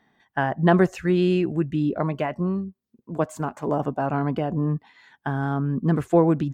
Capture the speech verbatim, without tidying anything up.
Uh, number three would be Armageddon. What's not to love about Armageddon? Um, number four would be